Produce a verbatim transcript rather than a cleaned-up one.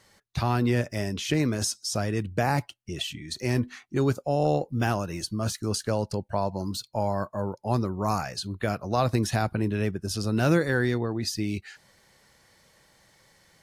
Tanya and Seamus cited back issues. And, you know, with all maladies, musculoskeletal problems are, are on the rise. We've got a lot of things happening today, but this is another area where we see